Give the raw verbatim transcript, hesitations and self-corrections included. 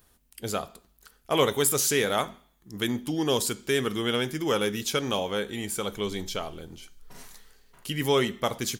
Esatto. Allora, questa sera, ventuno settembre duemilaventidue alle diciannove, inizia la Closing Challenge. Chi di voi parteciperà